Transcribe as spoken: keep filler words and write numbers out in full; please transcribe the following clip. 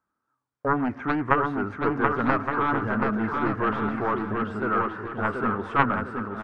Only three verses, but there's enough content in these three verses for us to consider as single sermons.